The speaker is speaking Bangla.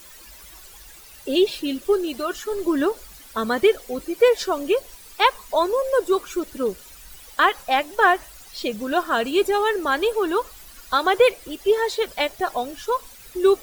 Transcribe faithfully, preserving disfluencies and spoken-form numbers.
এই শিল্প নিদর্শনগুলো আমাদের অতীতের সঙ্গে এক অনন্য যোগসূত্র, আর একবার সেগুলো হারিয়ে যাওয়ার মানে হলো আমাদের ইতিহাসের একটা অংশ লুপ্ত।